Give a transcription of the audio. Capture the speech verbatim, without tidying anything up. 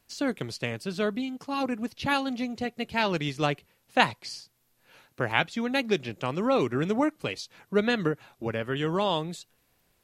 Circumstances are being clouded with challenging technicalities like facts. Perhaps you were negligent on the road or in the workplace. Remember, whatever your wrongs,